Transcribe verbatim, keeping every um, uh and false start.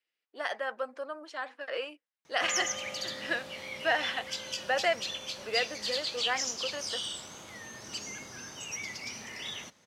لأ ده بنطلون مش عارفة إيه، لأ ف بدأت بجد دماغي توجعني من كتر التف